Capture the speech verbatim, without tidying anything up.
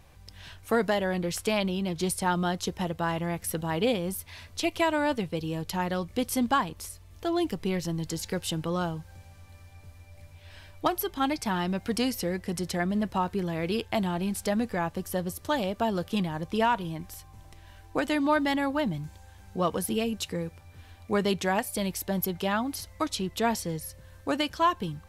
For a better understanding of just how much a petabyte or exabyte is, check out our other video titled Bits and Bytes. The link appears in the description below. Once upon a time, a producer could determine the popularity and audience demographics of his play by looking out at the audience. Were there more men or women? What was the age group? Were they dressed in expensive gowns or cheap dresses? Were they clapping